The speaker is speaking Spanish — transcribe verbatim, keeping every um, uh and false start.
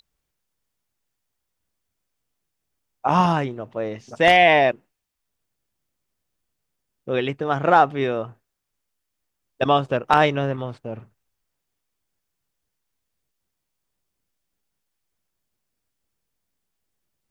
Ay, no puede ser. Lo que leíste más rápido. The Monster. Ay, no es The Monster.